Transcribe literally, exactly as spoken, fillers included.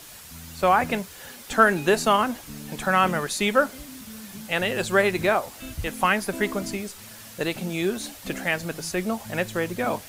So I can turn this on and turn on my receiver, and it is ready to go. It finds the frequencies that it can use to transmit the signal, and it's ready to go.